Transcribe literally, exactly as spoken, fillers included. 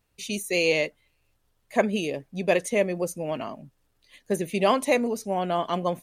She said, come here. You better tell me what's going on. Because if you don't tell me what's going on, I'm going to